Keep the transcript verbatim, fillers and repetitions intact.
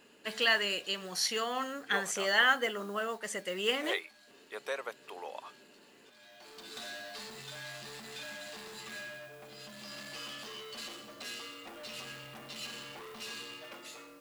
Mezcla de emoción, ansiedad de lo nuevo que se te viene. Hei, ja tervetuloa.